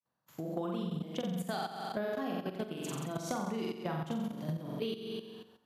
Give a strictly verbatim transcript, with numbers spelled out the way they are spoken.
福国利民的政策，而他也会特别强调效率，让政府的努力